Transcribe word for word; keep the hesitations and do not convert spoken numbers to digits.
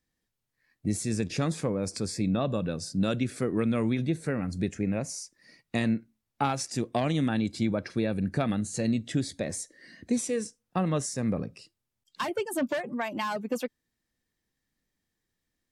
This is a chance for us to see no borders, no, differ no real difference between us, and ask to all humanity what we have in common, send it to space. This is almost symbolic. I think it's important right now because we're